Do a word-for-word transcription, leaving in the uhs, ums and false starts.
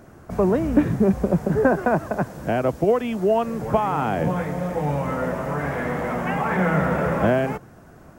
I believe. At a forty-one five. And